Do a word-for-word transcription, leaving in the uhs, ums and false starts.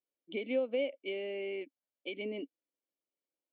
Geliyor ve, eee, elinin